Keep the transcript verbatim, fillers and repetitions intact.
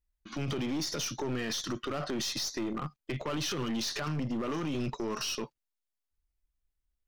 punto di vista su come è strutturato il sistema e quali sono gli scambi di valori in corso.